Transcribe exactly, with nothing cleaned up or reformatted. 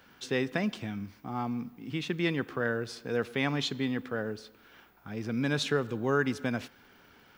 today, thank him. Um, he should be in your prayers. Their family should be in your prayers. Uh, he's a minister of the word. He's been a